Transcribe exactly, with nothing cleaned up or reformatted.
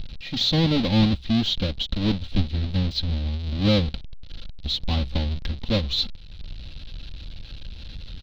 She sauntered on a few steps toward the figure advancing along the road. The spy followed her close.